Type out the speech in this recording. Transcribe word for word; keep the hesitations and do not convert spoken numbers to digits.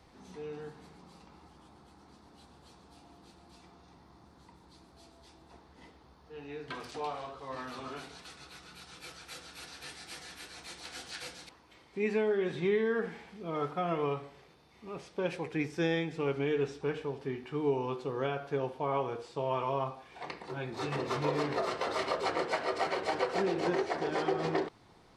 Center. And here's my file card on it. These areas here are kind of a, a specialty thing, so I made a specialty tool. It's a rat tail file that's sawed off. I can get it here. Clean this down.